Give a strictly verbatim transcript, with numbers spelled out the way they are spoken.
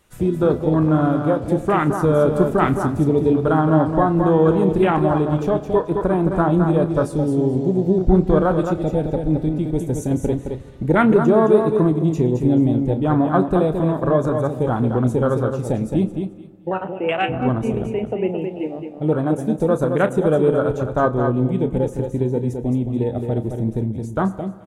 Field con Get to France, to France, il titolo del brano. Quando rientriamo alle diciotto e trenta in diretta su w w w punto radio città aperta punto i t. Questo è sempre Grande Giove e, come vi dicevo, finalmente abbiamo al telefono Rosa Zafferani. Buonasera Rosa, ci senti? Buonasera, Buonasera. Ti sento benissimo. Allora, innanzitutto Rosa, grazie per aver accettato l'invito e per esserti resa disponibile a fare questa intervista.